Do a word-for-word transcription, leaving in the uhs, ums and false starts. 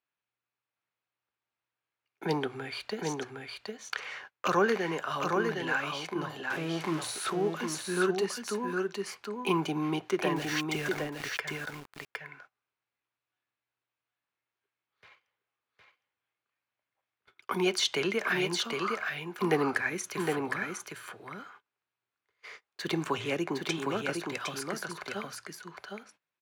Wenn du möchtest, wenn du möchtest, rolle deine Augen, rolle deine leicht Augen nach oben, so als würdest, so, als würdest du in die Mitte deiner, in die Mitte Stirn, deiner Stirn blicken. Und jetzt stell dir einfach, jetzt stell dir einfach in deinem Geiste, in deinem Geiste vor, zu dem vorherigen, zu dem Thema, vorherigen das du dir Thema, ausgesucht, das du dir ausgesucht hast,